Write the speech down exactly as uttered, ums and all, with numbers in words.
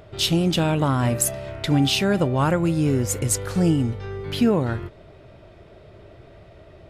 change our lives to ensure the water we use is clean, pure,